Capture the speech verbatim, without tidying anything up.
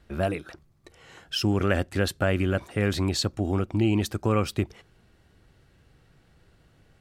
välillä. Suurlähettiläspäivillä Helsingissä puhunut Niinistö korosti,